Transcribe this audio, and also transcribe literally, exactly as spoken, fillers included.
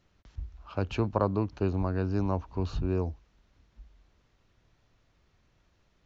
хочу продукты из магазина вкусвилл